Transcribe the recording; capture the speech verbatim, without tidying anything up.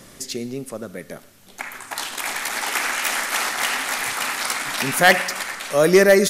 It's changing for the better. In fact, earlier I used